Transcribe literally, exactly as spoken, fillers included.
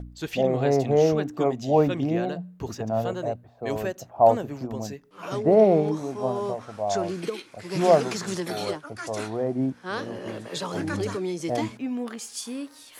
Ce film reste une chouette comédie familiale pour cette fin d'année. Mais au fait, qu'en avez-vous pensé? Oh, joli dedans. Qu'est-ce que vous avez dit là? Hein? Genre, regardez combien ils étaient. Humoristique,